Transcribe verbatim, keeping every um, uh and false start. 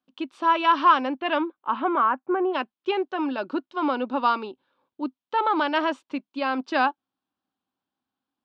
चिकित्सायाः अनन्तरम् अहम् आत्मनि अत्यन्तं लघुत्वम् अनुभवामि, उत्तममनःस्थित्यां च।